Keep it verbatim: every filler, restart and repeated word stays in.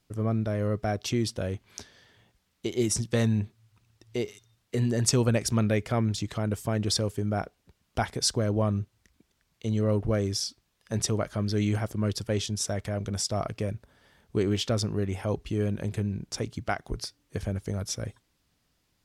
of a Monday or a bad Tuesday, it, it's then it in, until the next Monday comes, you kind of find yourself in that back at square one in your old ways until that comes, or you have the motivation to say, okay, I'm going to start again, which doesn't really help you and, and can take you backwards, if anything, I'd say.